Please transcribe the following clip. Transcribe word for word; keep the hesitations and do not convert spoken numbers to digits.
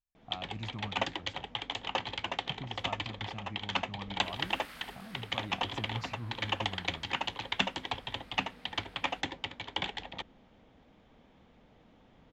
Uh, they just don't want to do the first step. I think it's five to ten percent of people that don't want to be bothered. Um, but yeah, I'd say most people really do want to do it.